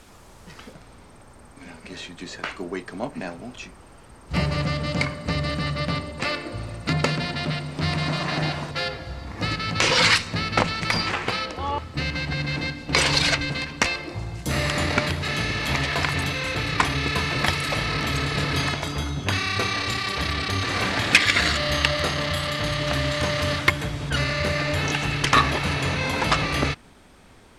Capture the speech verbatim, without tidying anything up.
Well, I guess you just have to go wake him up now, won't you?